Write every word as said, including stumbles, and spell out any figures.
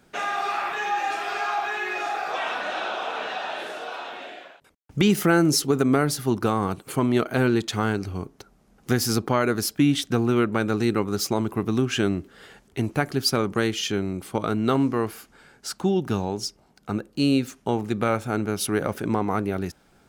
Be friends with the merciful God from your early childhood. This is a part of a speech delivered by the leader of the Islamic Revolution in Taklif celebration for a number of schoolgirls on the eve of the birth anniversary of Imam Ali alayhi.